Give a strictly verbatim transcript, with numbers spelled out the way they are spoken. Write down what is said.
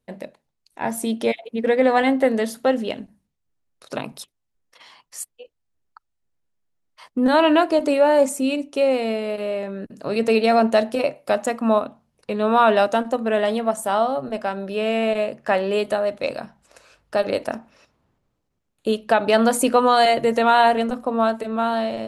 Gente. Así que yo creo que lo van a entender súper bien. Tranqui. Sí. No, no, no, que te iba a decir que, oye, te quería contar que, ¿cachai? Como eh, no hemos hablado tanto, pero el año pasado me cambié caleta de pega, caleta. Y cambiando así como de, de tema de arriendos como a tema de